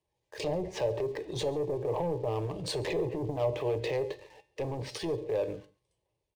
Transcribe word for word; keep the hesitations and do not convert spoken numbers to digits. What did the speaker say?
Gleichzeitig solle der Gehorsam zur kirchlichen Autorität demonstriert werden.